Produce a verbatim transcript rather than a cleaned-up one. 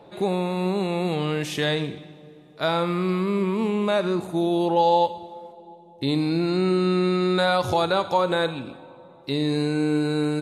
يكن شيئا مذكورا إنا خلقنا الإنسان